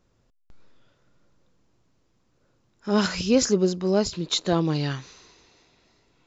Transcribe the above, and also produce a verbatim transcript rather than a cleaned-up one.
ах если бы сбылась мечта моя